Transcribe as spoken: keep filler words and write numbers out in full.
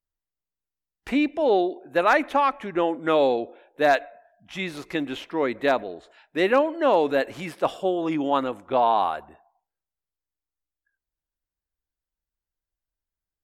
People that I talk to don't know that Jesus can destroy devils. They don't know that He's the Holy One of God.